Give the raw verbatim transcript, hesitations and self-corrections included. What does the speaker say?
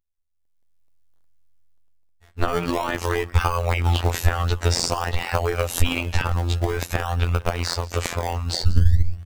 No live red palm weevils were found at the site, however feeding tunnels were found in the base of the fronds.